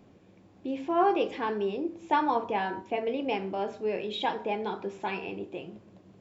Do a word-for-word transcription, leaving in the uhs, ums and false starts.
before they come in some of their family members will instruct them not to sign anything